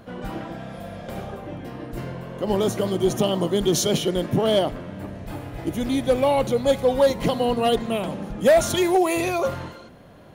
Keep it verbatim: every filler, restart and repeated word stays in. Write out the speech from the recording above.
Come on, let's come to this time of intercession and prayer. If you need the Lord to make a way, come on right now. Yes, he will.